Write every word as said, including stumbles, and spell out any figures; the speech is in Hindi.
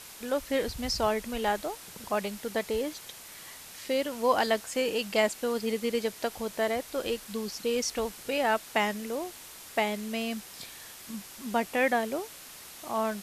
लो, फिर उसमें सॉल्ट मिला दो अकॉर्डिंग टू द टेस्ट। फिर वो अलग से एक गैस पे वो धीरे धीरे जब तक होता रहे तो एक दूसरे स्टोव पे आप पैन लो, पैन में बटर डालो और